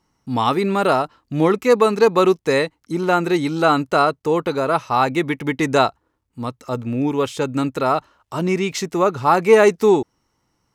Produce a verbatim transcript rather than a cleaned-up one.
ಮಾವಿನ್ ಮರ ಮೊಳ್ಕೆ ಬಂದ್ರೆ ಬರುತ್ತೆ ಇಲ್ಲಾಂದ್ರೆ ಇಲ್ಲ ಅಂತ ತೋಟಗಾರ ಹಾಗೇ ಬಿಟ್ಬಿಟಿದ್ದ, ಮತ್ ಅದ್ ಮೂರ್ ವರ್ಷದ್ ನಂತ್ರ ಅನಿರೀಕ್ಷಿತ್ವಾಗ್ ಹಾಗೇ ಆಯ್ತು.